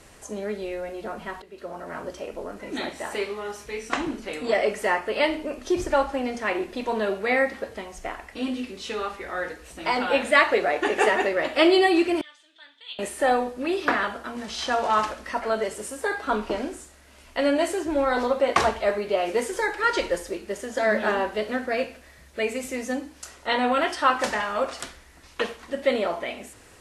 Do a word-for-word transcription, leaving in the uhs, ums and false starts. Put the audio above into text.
it's near you and you don't have to be going around the table and things nice. like that. Save a lot of space on the table. Yeah, exactly. And keeps it all clean and tidy. People know where to put things back. And you can show off your art at the same and time. Exactly right, exactly right. And you know, you can have some fun things. So we have, I'm going to show off a couple of this. This is our pumpkins. And then this is more a little bit like every day. This is our project this week. This is our mm-hmm. uh, Vintner Grape Lazy Susan. And I want to talk about the, the finial things.